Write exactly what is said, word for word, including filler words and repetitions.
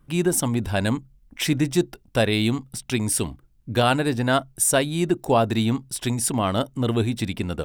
സംഗീതസംവിധാനം ക്ഷിതിജ് തരെയും സ്ട്രിങ്സും ഗാനരചന സയീദ് ക്വാദ്രിയും സ്ട്രിങ്സുമാണ് നിർവഹിച്ചിരിക്കുന്നത്.